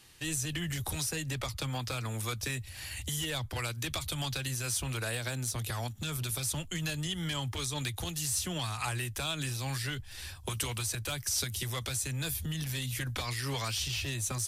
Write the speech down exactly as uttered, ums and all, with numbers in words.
Les élus du conseil départemental ont voté hier pour la départementalisation de la R N cent quarante-neuf de façon unanime, mais en posant des conditions à, à l'État. Les enjeux autour de cet axe qui voit passer neuf mille véhicules par jour à Chiché et cinq cents